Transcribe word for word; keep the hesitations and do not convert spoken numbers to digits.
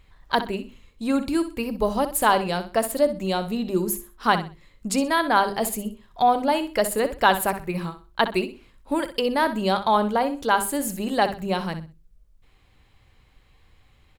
ਅਤੇ ਯੂਟਿਊਬ 'ਤੇ ਬਹੁਤ ਸਾਰੀਆਂ ਕਸਰਤ ਦੀਆਂ ਵੀਡੀਓਜ਼ ਹਨ ਜਿਨ੍ਹਾਂ ਨਾਲ ਅਸੀਂ ਔਨਲਾਈਨ ਕਸਰਤ ਕਰ ਸਕਦੇ ਹਾਂ ਅਤੇ ਹੁਣ ਇਹਨਾਂ ਦੀਆਂ ਔਨਲਾਈਨ ਕਲਾਸਿਜ਼ ਵੀ ਲੱਗਦੀਆਂ ਹਨ।